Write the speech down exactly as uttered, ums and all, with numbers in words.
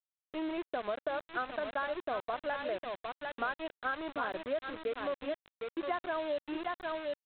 English समर्थक आमकां जाय संवपाक लागले मागीर आमी भारतीय क्रिकेट मोगी कित्याक रावूं कित्याक रावूं